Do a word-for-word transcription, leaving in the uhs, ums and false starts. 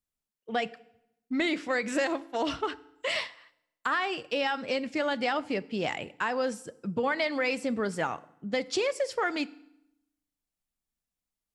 like me, for example. I am in Philadelphia, P A. I was born and raised in Brazil. The chances for me